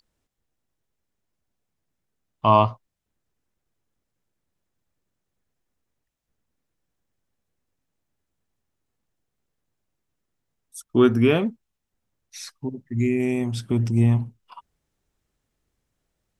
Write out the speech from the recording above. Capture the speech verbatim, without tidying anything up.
اه. سكويد جيم. سكويد جيم سكويد جيم.